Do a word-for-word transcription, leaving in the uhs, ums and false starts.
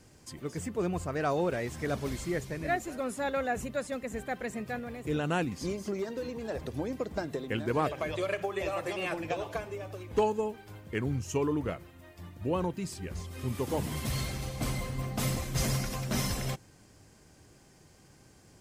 Lo que sí podemos saber ahora es que la policía está en el... Gracias, Gonzalo. La situación que se está presentando en este... El análisis. Incluyendo eliminar, esto es muy importante. El debate. El Partido Republicano tenía dos candidatos. Todo en un solo lugar. boa noticias punto com